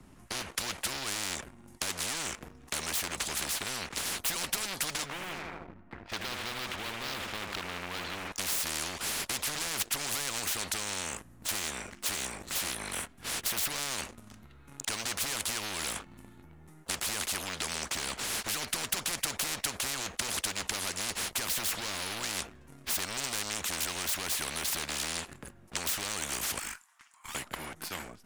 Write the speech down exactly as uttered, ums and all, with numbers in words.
et poteau et adieu à monsieur le professeur. Tu entonnes tout debout. C'est un inflammatoire mince comme un oiseau. Et c'est haut. Et tu lèves ton verre en chantant chin, chin, chin. Ce soir, comme des pierres qui roulent. Des pierres qui roulent dans mon cœur. J'entends toquer, toquer, toquer aux portes du paradis. Car ce soir, oui, c'est mon ami que je reçois sur Nostalgie. Bonsoir Hugo Frère. Écoute,